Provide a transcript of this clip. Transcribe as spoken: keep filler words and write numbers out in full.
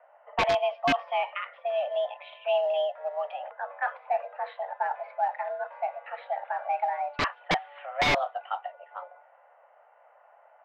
And it is also absolutely extremely rewarding. I'm absolutely passionate about this work and I'm absolutely passionate about legal aid. That's the thrill of the public response.